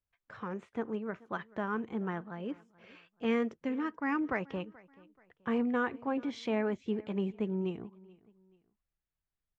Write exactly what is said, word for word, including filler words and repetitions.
constantly reflect on in my life, and they're not groundbreaking. I am not going to share with you anything new.